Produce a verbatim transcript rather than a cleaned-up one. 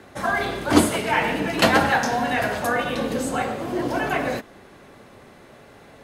Party, let's say that. Anybody have that moment at a party and you're just like, oh, what am I going to